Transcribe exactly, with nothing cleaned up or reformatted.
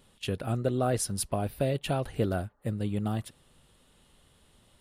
under license by Fairchild Hiller in the United